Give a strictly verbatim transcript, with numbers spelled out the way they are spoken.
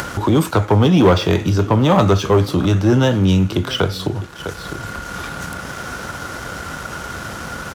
Chujówka pomyliła się i zapomniała dać ojcu jedyne miękkie krzesło.